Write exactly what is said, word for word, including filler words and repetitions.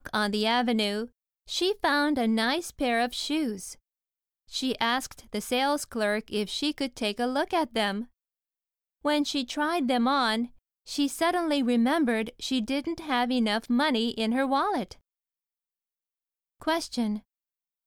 on the avenue, she found a nice pair of shoes. She asked the sales clerk if she could take a look at them. When she tried them on, she suddenly remembered she didn't have enough money in her wallet. Question: